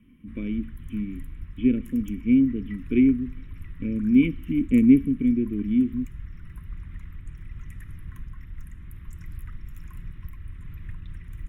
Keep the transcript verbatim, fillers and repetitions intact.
um país de geração de renda, de emprego, é nesse, é nesse empreendedorismo.